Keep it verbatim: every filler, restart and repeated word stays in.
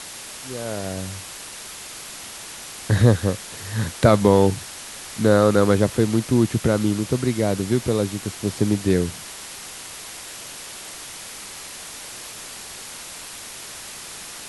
Ah. Tá bom. Não, não, mas já foi muito útil pra mim. Muito obrigado, viu, pelas dicas que você me deu.